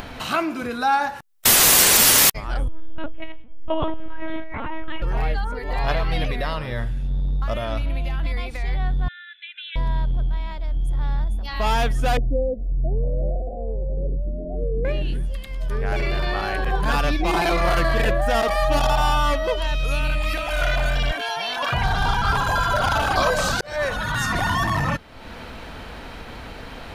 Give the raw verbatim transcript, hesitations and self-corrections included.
Alhamdulillah. Okay. I don't mean to be down here. But, uh, I don't mean to be down here either. I should have, uh, maybe, uh, put my items, uh, somewhere. Five seconds. Three. Got it, never mind. Not a firework, it's a bomb! Oh, shit!